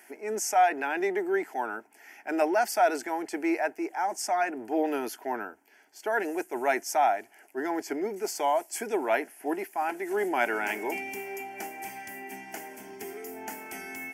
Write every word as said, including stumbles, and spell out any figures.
inside ninety degree corner, and the left side is going to be at the outside bullnose corner. Starting with the right side, we're going to move the saw to the right forty-five degree miter angle.